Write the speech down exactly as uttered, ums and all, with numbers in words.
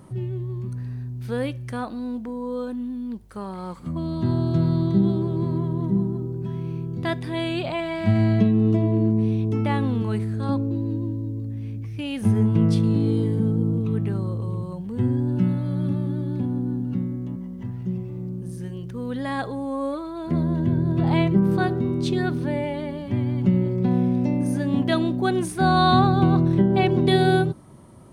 với cọng buồn cỏ khô. Ta thấy em đang ngồi khóc khi rừng chiều đổ mưa. Rừng thu la úa em vẫn chưa về, rừng đông quân gió em đứng